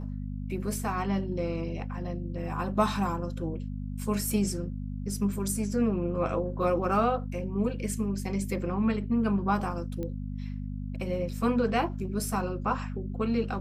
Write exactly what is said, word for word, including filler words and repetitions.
بيبص على ال على ال على البحر على طول. فور سيزون اسمه فور سيزون، ووراه مول اسمه سان ستيفن، هما الاتنين جنب بعض على طول. الفندق ده بيبص على البحر، وكل الأبراج